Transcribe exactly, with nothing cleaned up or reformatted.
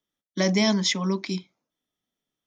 Laderne sur Loki.